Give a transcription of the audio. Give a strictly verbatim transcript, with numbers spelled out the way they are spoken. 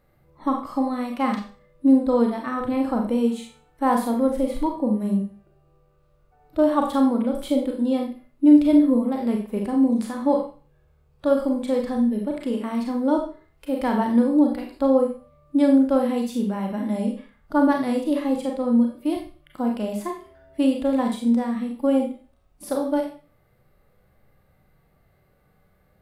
Hoặc không ai cả, nhưng tôi đã out ngay khỏi page và xóa luôn Facebook của mình. Tôi học trong một lớp chuyên tự nhiên, nhưng thiên hướng lại lệch về các môn xã hội. Tôi không chơi thân với bất kỳ ai trong lớp, kể cả bạn nữ ngồi cạnh tôi, nhưng tôi hay chỉ bài bạn ấy, còn bạn ấy thì hay cho tôi mượn viết, coi ké sách vì tôi là chuyên gia hay quên. Dẫu vậy,